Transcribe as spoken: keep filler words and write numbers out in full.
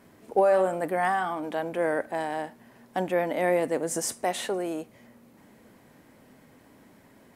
oil in the ground under, uh, under an area that was especially